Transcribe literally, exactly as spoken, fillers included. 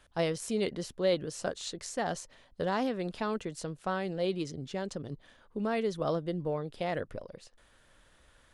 I have seen it displayed with such success that I have encountered some fine ladies and gentlemen who might as well have been born caterpillars.